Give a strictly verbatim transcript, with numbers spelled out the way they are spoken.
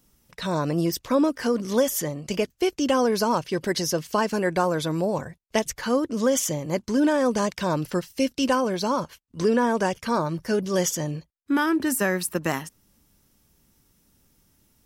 and use promo code LISTEN to get fifty dollars off your purchase of five hundred dollars or more. That's code LISTEN at Blue Nile dot com for fifty dollars off. Blue Nile dot com, code LISTEN. Mom deserves the best.